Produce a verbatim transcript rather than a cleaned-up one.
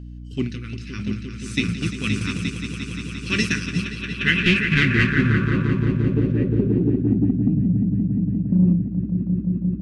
คุณกำลังทำสิ่งที่ควรทำข้อที่สาม